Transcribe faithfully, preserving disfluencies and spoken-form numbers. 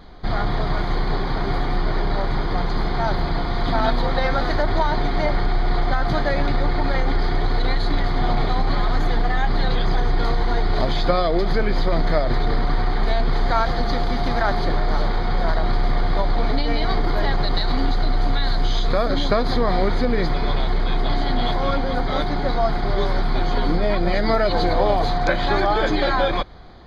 Tako da imate da platite, tako da ili dokument. Rešili smo to, ovo se vraćali, sad da ovaj... A šta, uzeli su vam kartu? Ne, karta će biti vraćena, naravno. Ne, nemam kod sebe, nemam ništa dokumenta. Šta su vam uzeli? Onda napustite vozilo. Ne, ne morate, o,